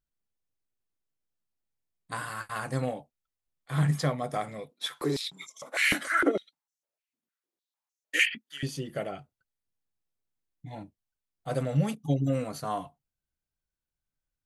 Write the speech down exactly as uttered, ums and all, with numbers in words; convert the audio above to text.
ああ、でも、あれちゃんまたあの、食事厳しいから。うん。あ、でももう一個思うのはさ、